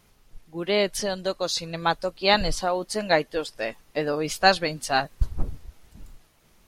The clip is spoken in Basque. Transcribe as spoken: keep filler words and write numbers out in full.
Gure etxe ondoko zinematokian ezagutzen gaituzte, edo bistaz behintzat.